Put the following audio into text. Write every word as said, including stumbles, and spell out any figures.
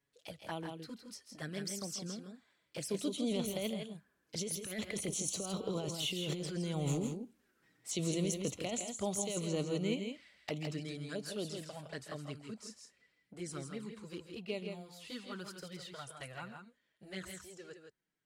elles parlent toutes d'un même sentiment, elles sont toutes universelles. J'espère que cette histoire aura su résonner en vous. Si vous aimez ce podcast, pensez à vous abonner, à lui donner une note sur les différentes plateformes d'écoute. Désormais, vous pouvez également suivre Love Story sur Instagram. Merci de votre